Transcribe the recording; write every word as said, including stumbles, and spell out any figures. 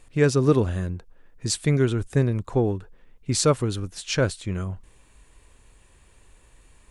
He has a little hand. His fingers are thin and cold. He suffers with his chest, you know.